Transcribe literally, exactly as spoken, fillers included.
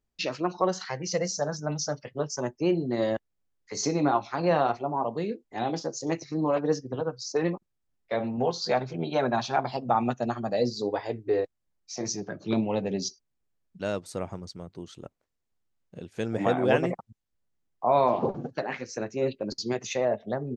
مفيش افلام خالص حديثه لسه نازله مثلا في خلال سنتين آه، في السينما او حاجه افلام عربيه. يعني انا مثلا سمعت فيلم ولاد رزق ثلاثه في السينما، كان بص يعني فيلم جامد، عشان انا بحب عامه احمد عز وبحب سلسله افلام ولاد رزق. لا بصراحة ما سمعتوش، لا. الفيلم وما حلو بقول لك، يعني. اه مثلا اخر سنتين انت ما سمعتش اي افلام